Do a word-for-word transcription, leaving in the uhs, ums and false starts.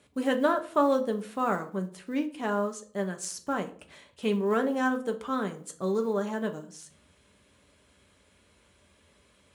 We had not followed them far when three cows and a spike came running out of the pines a little ahead of us.